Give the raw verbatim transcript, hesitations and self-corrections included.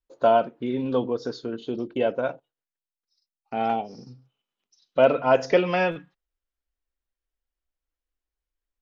तार इन लोगों से शुरू शुरू किया था। हाँ, पर आजकल मैं